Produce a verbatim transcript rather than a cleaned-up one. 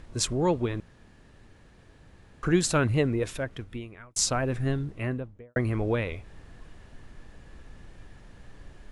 this whirlwind produced on him the effect of being outside of him and of bearing him away.